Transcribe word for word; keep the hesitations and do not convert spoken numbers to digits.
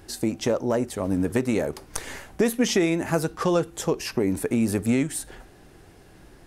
this feature later on in the video. This machine has a colour touchscreen for ease of use.